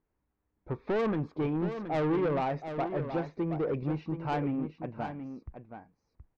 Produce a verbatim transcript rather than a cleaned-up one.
Performance gains are realized by adjusting the ignition timing advance.